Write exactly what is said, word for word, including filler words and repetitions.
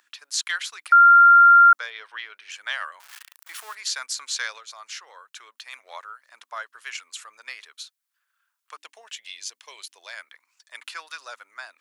had scarcely captured the Bay of Rio de Janeiro before he sent some sailors on shore to obtain water and buy provisions from the natives. But the Portuguese opposed the landing and killed eleven men.